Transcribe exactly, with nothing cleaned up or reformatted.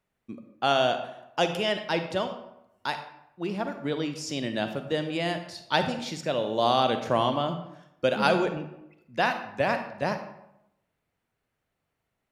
Uh, again, I don't. I we haven't really seen enough of them yet. I think she's got a lot of trauma, but mm-hmm. I wouldn't. That that that